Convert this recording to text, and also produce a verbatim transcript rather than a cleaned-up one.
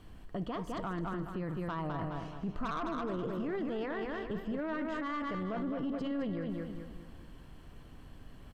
a guest, a guest on, on Fear to Fire. Fire. You probably, probably, if you're there, if you're on track and love what you do and you're, you're